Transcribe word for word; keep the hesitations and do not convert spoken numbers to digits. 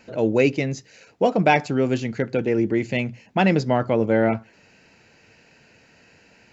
awakens. Welcome back to Real Vision Crypto Daily Briefing. My name is Mark Oliveira.